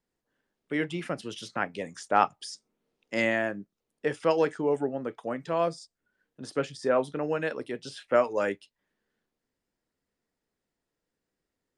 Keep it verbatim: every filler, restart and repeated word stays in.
but your defense was just not getting stops. And it felt like whoever won the coin toss, and especially Seattle was going to win it, like it just felt like